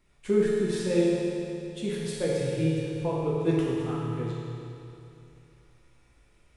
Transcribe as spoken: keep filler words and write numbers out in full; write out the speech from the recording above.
Truth to say, Chief Inspector Heath thought but little of that bit.